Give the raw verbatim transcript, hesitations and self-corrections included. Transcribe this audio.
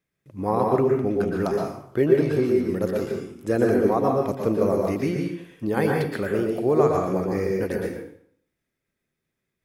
மாபெரும் பொங்கல் விழா பெண்கள் இடத்தில் ஜனவரி மாதம் பத்தொன்பதாம் தேதி ஞாயிற்றுக்கிழமை கோலாகலமாக நடைபெறும்.